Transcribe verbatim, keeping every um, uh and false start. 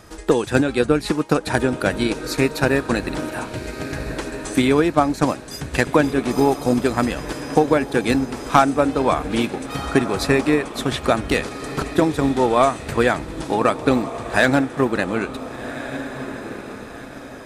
또 저녁 여덟 시부터 자정까지 세 차례 보내드립니다. 브이오에이 방송은 객관적이고 공정하며 포괄적인 한반도와 미국 그리고 세계 소식과 함께 각종 정보와 교양, 오락 등 다양한 프로그램을